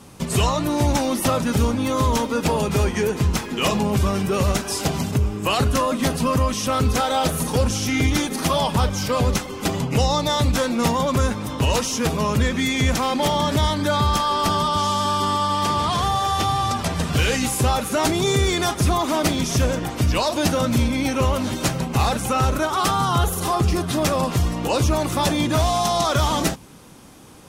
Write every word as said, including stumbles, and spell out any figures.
زانو زد دنیا به بالای دماوندت، فردای تو روشن‌تر از خورشید خواهد شد، مانند نام عاشقانه بی همانندت. ای سرزمین تو همیشه جاودان ایران، هر ذره از خاک تو را با جان خریدارم.